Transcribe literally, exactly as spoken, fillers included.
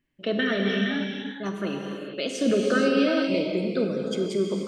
Cái bài này á là phải vẽ sơ đồ cây á để tính tuổi, trừ trừ cộng